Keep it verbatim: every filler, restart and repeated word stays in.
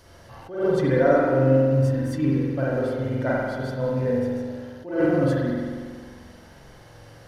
Fue considerada como insensible para los mexicanos estadounidenses por algunos críticos.